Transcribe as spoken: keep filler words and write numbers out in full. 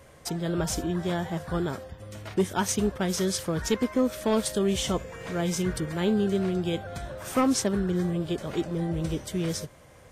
in Jalan Masjid India have gone up, with asking prices for a typical four-story shop rising to nine million ringgit from seven million ringgit or eight million ringgit two years ago.